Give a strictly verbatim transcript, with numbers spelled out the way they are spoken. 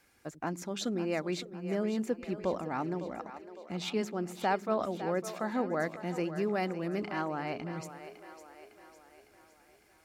On social media, reached millions of people around the world, and she has won several awards for her work as a U N Women Ally and